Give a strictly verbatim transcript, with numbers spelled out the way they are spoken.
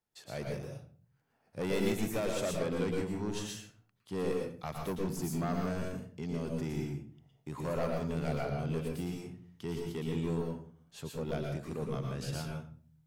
Άιντε. Γεννήθηκα στους αμπελόκηβους και αυτό που θυμάμαι είναι ότι η χώρα μου είναι γαλανόλευκη και έχει και λίγο σοκολάτι χρώμα μέσα.